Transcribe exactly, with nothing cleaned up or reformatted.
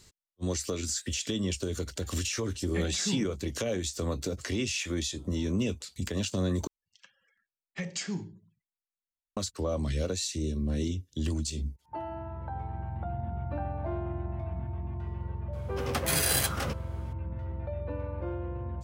Может сложиться впечатление, что я как-то так вычеркиваю Россию, отрекаюсь, там, от, открещиваюсь от нее. Нет. И, конечно, она никуда... Москва, моя Россия, мои люди.